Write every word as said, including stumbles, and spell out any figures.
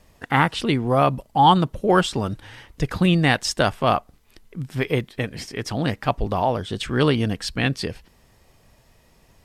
actually rub on the porcelain to clean that stuff up. It, it, it's only a couple dollars. It's really inexpensive.